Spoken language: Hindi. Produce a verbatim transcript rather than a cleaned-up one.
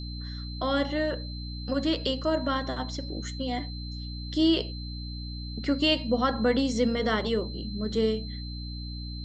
और मुझे एक और बात आपसे पूछनी है कि क्योंकि एक बहुत बड़ी जिम्मेदारी होगी मुझे